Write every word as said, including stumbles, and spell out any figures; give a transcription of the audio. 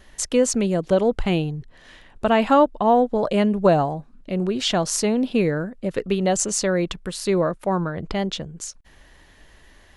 This gives me a little pain, but I hope all will end well, and we shall soon hear if it be necessary to pursue our former intentions.